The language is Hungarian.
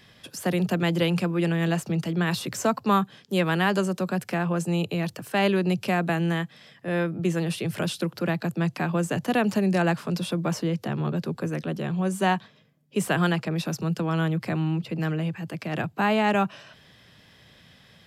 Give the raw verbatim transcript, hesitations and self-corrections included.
Szerintem egyre inkább ugyanolyan lesz, mint egy másik szakma. Nyilván áldozatokat kell hozni, érte fejlődni kell benne, bizonyos infrastruktúrákat meg kell hozzá teremteni, de a legfontosabb az, hogy egy támogató közeg legyen hozzá, hiszen ha nekem is azt mondta volna anyukám, úgyhogy nem léphetek erre a pályára,